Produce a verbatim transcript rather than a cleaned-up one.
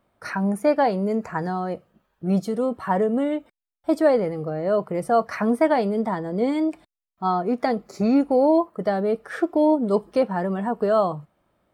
강세가 있는 단어 위주로 발음을 해줘야 되는 거예요. 그래서 강세가 있는 단어는 어, 일단 길고 그 다음에 크고 높게 발음을 하고요.